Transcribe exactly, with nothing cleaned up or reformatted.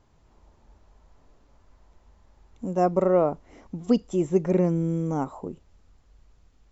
добро выйти из игры нахуй